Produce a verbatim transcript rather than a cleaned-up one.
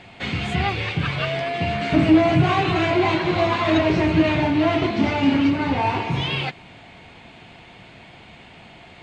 Selesai saya kira oleh Syakira Ramya berjalan dari Malang.